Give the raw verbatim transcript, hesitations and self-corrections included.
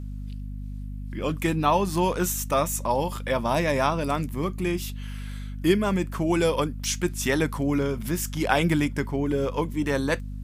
Und genau so ist das auch. Er war ja jahrelang wirklich immer mit Kohle und spezielle Kohle, Whisky eingelegte Kohle, irgendwie der letzte